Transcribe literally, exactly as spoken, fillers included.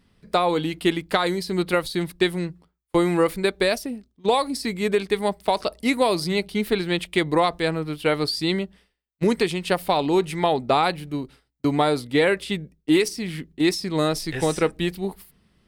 tal ali, que ele caiu em cima do Trevor Simeon, teve um, foi um roughing the passer. Logo em seguida, ele teve uma falta igualzinha, que infelizmente quebrou a perna do Trevor Simeon. Muita gente já falou de maldade do, do Myles Garrett. Esse, esse lance esse... contra Pittsburgh